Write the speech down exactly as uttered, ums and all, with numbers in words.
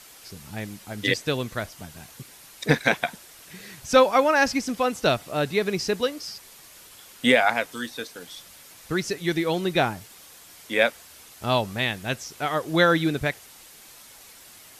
So I'm I'm just yeah. still impressed by that. So I want to ask you some fun stuff. Uh, do you have any siblings? Yeah, I have three sisters. Three. Si- you're the only guy. Yep. Oh man, that's. Uh, where are you in the pec?